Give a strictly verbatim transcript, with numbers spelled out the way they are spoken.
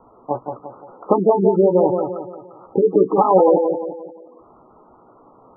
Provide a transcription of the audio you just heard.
Sometimes you gotta take a towel